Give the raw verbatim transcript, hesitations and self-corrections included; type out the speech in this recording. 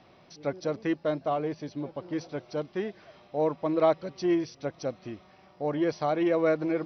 structure थी, पैंतालीस इसमें पक्की स्ट्रक्चर थी और पंद्रह कच्ची स्ट्रक्चर थी और ये सारी अवैध निर्माण